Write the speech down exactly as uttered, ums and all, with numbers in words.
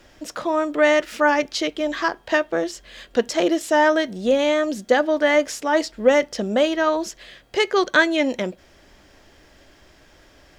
It's cornbread, fried chicken, hot peppers, potato salad, yams, deviled eggs, sliced red tomatoes, pickled onion, and